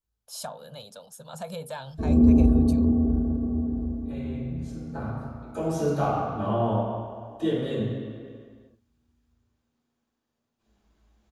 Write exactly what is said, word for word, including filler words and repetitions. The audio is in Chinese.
小的那一种是吗？才可以这样，还还可以喝酒。诶，是大的，公司大，然后店面